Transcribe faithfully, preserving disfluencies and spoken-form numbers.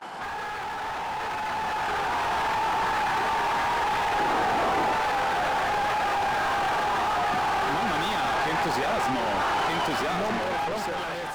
Mamma mia, che entusiasmo, che entusiasmo.